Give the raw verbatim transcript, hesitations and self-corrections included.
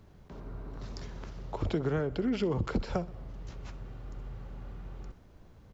Кот играет рыжего кота.